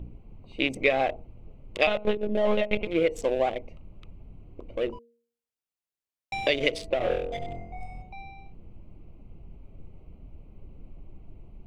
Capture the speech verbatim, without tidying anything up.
She's got... I don't even know what I mean. You hit select. You play... Oh, you hit start.